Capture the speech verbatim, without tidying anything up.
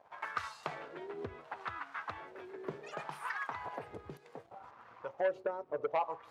The fourth stop of the Papa